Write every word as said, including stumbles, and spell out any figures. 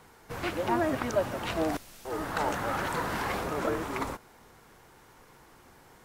It has to be like a full